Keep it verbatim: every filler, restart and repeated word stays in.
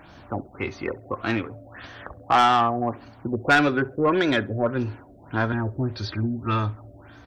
Don't pace yet. So anyway, uh, what's the time of this filming? I haven't, I haven't had time to sleep. Uh,